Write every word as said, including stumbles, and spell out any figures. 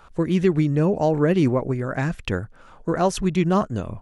For either we know already what we are after, or else we do not know.